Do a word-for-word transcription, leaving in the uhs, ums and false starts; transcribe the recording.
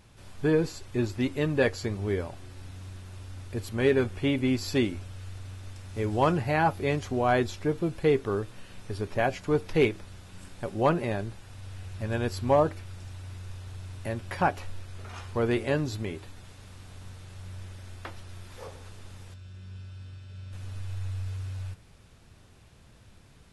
This is the indexing wheel. It's made of P V C. A one half inch wide strip of paper is attached with tape at one end, and then it's marked and cut where the ends meet.